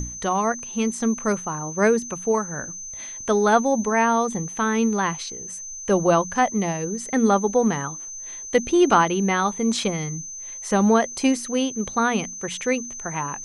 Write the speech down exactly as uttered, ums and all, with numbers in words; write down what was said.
dark, handsome profile rose before her. The level brows and fine lashes, the well-cut nose and lovable mouth, the Peabody mouth and chin, somewhat too sweet and pliant for strength perhaps,